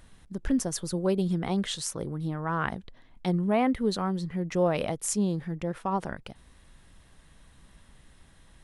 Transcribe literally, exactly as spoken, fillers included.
The princess was awaiting him anxiously when he arrived, and ran to his arms in her joy at seeing her dear father again.